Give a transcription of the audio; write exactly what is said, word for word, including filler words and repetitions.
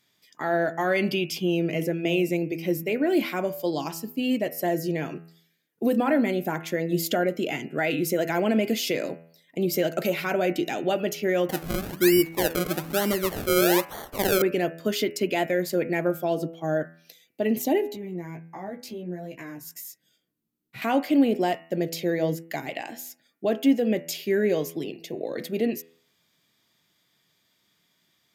Our R and D team is amazing because they really have a philosophy that says, you know, with modern manufacturing, you start at the end, right? You say like, I want to make a shoe. And you say like, okay, how do I do that? What material could we fit into the form of a shoe? How are we going to push it together so it never falls apart? But instead of doing that, our team really asks, how can we let the materials guide us? What do the materials lean towards? We didn't